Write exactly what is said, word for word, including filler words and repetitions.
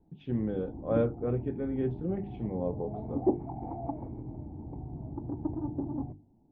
için mi? Ayak hareketlerini geliştirmek için mi var boksta?